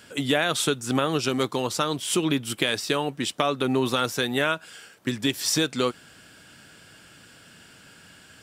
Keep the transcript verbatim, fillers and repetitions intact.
Hier, ce dimanche, je me concentre sur l'éducation, puis je parle de nos enseignants, puis le déficit, là.